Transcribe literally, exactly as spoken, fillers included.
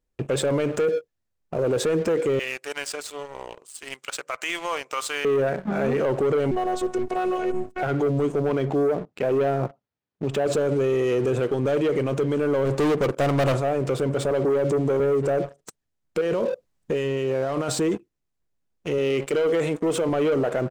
especialmente adolescentes que tienen sexo sin preservativo, entonces ahí ocurre embarazo temprano. Es algo muy común en Cuba, que haya muchachas de, de secundaria que no terminen los estudios por estar embarazadas, entonces empezar a cuidar de un bebé y tal. Pero eh, aún así, eh, creo que es incluso mayor la cantidad